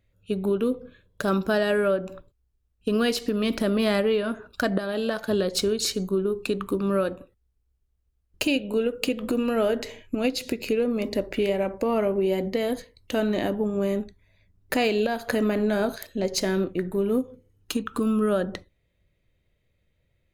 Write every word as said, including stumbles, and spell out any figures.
igulu Kampala road ingwec pi mita mia aryo ka dok ilake lacuc igulu Kitgum road. Ki igulu Kitgum road ngwec pi kilomita pyera aboro wiye adek toni abungwen ka iloke manok lacam igulu Kitgum road.